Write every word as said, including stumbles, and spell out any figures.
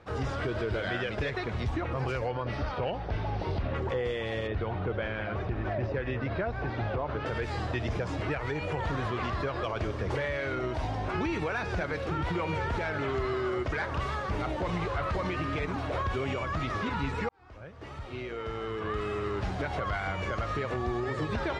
Disque de la médiathèque André Roman Soupçon. Et donc ben, c'est des spéciales dédicaces et ce soir ben, ça va être une dédicace d'Hervé pour tous les auditeurs de Radiotech. Ben, euh, oui voilà, ça va être une couleur musicale euh, black, afro-américaine, donc il y aura tous les styles bien sûr. Ouais. Et euh, j'espère que ça va, ça va faire aux, aux auditeurs.